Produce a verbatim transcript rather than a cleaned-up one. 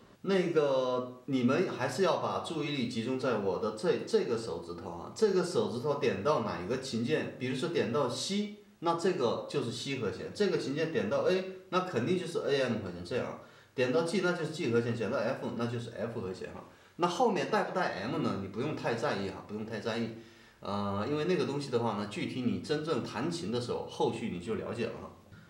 那个你们还是要把注意力集中在我的这这个手指头啊，这个手指头点到哪一个琴键，比如说点到 C， 那这个就是 C 和弦，这个琴键点到 A， 那肯定就是 A M 和弦，这样，点到 G 那就是 G 和弦，点到 F 那就是 F 和弦哈。那后面带不带 M 呢？你不用太在意哈，不用太在意，呃，因为那个东西的话呢，具体你真正弹琴的时候，后续你就了解了哈。